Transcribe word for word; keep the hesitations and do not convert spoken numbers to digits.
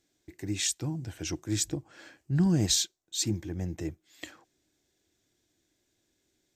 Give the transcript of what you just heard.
de Cristo, de Jesucristo, no es simplemente